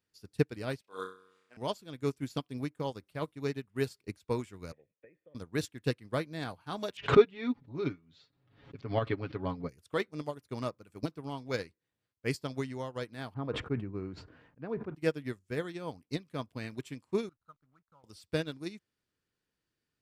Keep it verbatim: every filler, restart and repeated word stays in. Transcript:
It's the tip of the iceberg. And we're also going to go through something we call the calculated risk exposure level. Based on the risk you're taking right now, how much could you lose if the market went the wrong way? It's great when the market's going up, but if it went the wrong way, based on where you are right now, how much could you lose? And then we put together your very own income plan, which includes something we call the spend and leave.